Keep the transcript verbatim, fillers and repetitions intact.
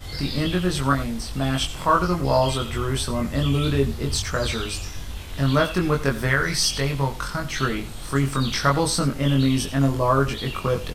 At the end of his reign, smashed part of the walls of Jerusalem and looted its treasures, and left him with a very stable country, free from troublesome enemies and a large equipped